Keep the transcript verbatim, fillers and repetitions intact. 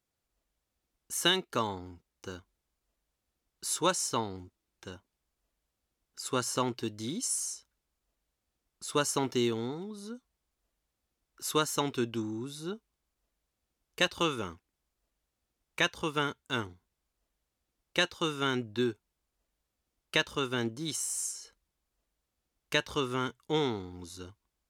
cinquante, soixante, soixante-dix, soixante et onze, soixante-douze, quatre-vingts, quatre-vingt-un, quatre-vingt-deux, quatre-vingt-dix, quatre-vingt-onze.